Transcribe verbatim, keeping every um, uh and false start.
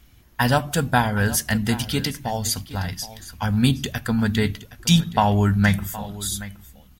Adapter barrels and dedicated power supplies are made to accommodate T-powered microphones.